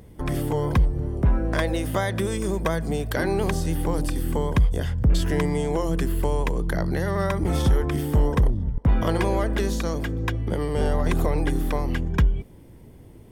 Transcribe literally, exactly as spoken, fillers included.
before. And if I do you bad, me can no see forty-four. Yeah, screaming what the fuck, I've never missed shot before. I don't know what this up, man, man, why you can't do fun?